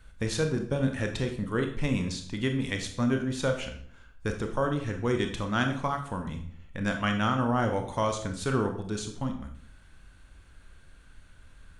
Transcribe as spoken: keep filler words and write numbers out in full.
They said that Bennett had taken great pains to give me a splendid reception, that the party had waited till nine o'clock for me, and that my non-arrival caused considerable disappointment.